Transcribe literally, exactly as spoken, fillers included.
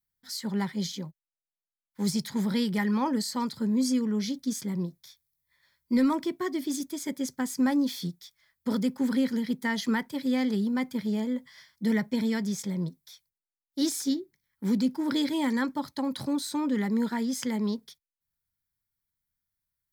sur la région. Vous y trouverez également le centre muséologique islamique. Ne manquez pas de visiter cet espace magnifique pour découvrir l'héritage matériel et immatériel de la période islamique. Ici, vous découvrirez un important tronçon de la muraille islamique